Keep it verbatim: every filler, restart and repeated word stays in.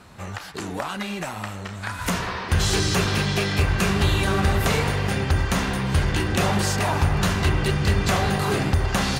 want it all. Me on a fit, don't stop, don't quit.